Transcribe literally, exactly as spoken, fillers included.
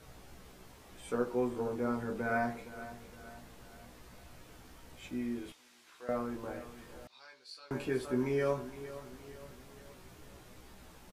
Circles going down her back. She's probably my sun-kissed Emil.